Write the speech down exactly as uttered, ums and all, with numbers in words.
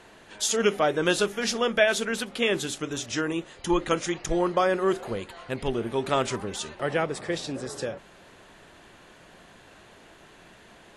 certified them as official ambassadors of Kansas for this journey to a country torn by an earthquake and political controversy. Our job as Christians is to